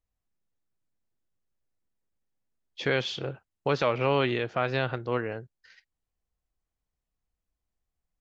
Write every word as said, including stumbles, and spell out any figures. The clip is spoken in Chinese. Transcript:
确实，我小时候也发现很多人，